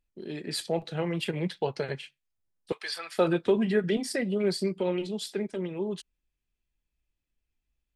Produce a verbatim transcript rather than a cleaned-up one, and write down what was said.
E- Esse ponto realmente é muito importante. Tô pensando em fazer todo dia bem cedinho, assim, pelo menos uns trinta minutos.